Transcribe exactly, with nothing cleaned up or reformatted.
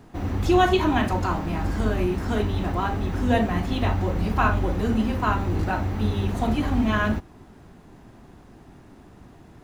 ที่ว่าที่ทำงานเก่าๆเนี่ยเคยเคยมีแบบว่ามีเพื่อนไหมที่แบบบ่นให้ฟังบ่นเรื่องนี้ให้ฟังหรือแบบมีคนที่ทำงาน